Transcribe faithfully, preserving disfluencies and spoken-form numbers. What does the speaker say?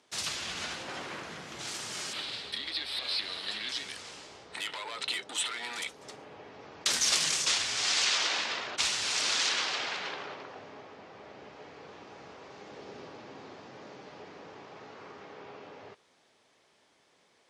Двигатель в форсированном режиме. Неполадки устранены.